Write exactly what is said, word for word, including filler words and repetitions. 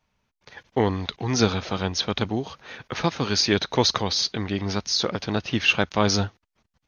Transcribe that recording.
Und unser Referenzwörterbuch favorisiert Couscous im Gegensatz zur Alternativschreibweise.